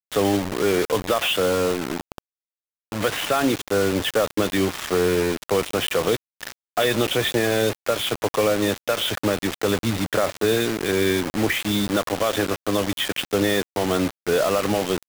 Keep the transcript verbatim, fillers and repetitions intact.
są od zawsze wessani w ten świat mediów społecznościowych, a jednocześnie starsze pokolenie starszych mediów, telewizji, prasy musi na poważnie zastanowić się, czy to nie jest moment alarmowy